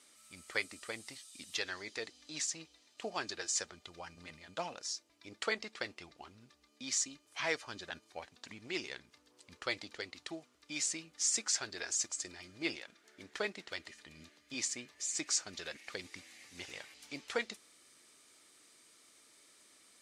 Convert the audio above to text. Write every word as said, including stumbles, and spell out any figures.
In twenty twenty, it generated easy two hundred seventy-one million dollars. In twenty twenty-one, easy five hundred forty-three million dollars. In twenty twenty-two, easy six hundred sixty-nine million dollars. In twenty twenty-three, easy six hundred twenty million dollars. In twenty